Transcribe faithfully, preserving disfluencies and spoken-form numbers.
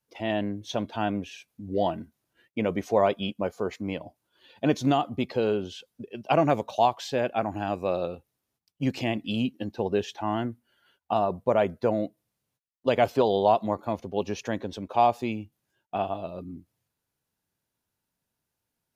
ten, sometimes one, you know, before I eat my first meal. And it's not because I don't have a clock set. I don't have a, you can't eat until this time. Uh, but I don't, like, I feel a lot more comfortable just drinking some coffee, um,